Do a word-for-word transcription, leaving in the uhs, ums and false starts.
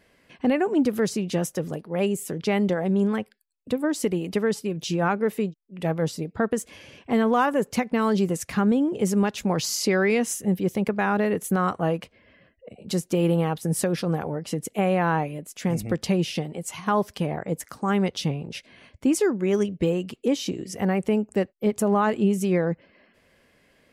And I don't mean diversity just of like race or gender. I mean like diversity, diversity of geography, diversity of purpose. And a lot of the technology that's coming is much more serious. And if you think about it, it's not like just dating apps and social networks. It's A I, it's transportation, mm-hmm. it's healthcare, it's climate change. These are really big issues. And I think that it's a lot easier